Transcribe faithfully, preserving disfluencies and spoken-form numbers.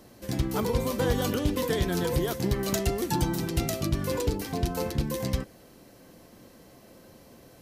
Ambuvo bem andro que tem na nevia cu.